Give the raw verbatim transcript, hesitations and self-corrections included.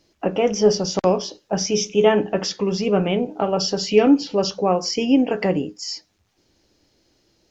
Aquests assessors assistiran exclusivament a les sessions les quals siguin requerits.